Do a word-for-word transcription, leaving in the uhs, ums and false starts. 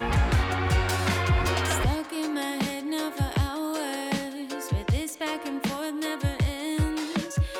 Stuck in my head now for hours, but this back and forth never